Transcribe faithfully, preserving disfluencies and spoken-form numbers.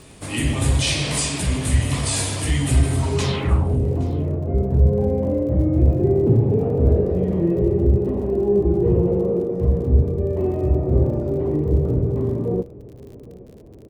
И молчать, и любить треугольно.